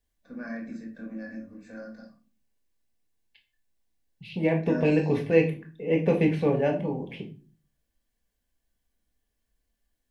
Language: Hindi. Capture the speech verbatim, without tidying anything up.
तो मैं आईटी सेक्टर में जाने का सोच रहा था। यार तो क्या पहले कुछ तो एक एक तो फिक्स हो जा तो।